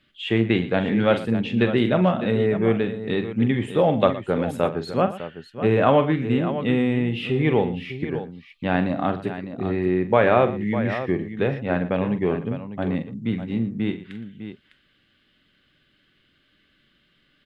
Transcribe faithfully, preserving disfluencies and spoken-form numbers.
Şey değil, hani üniversitenin içinde değil ama e, böyle e, minibüsle on dakika mesafesi var. E, ama bildiğin e, şehir olmuş gibi. Yani artık e, bayağı büyümüş Görükle. Yani ben onu gördüm. Hani bildiğin bir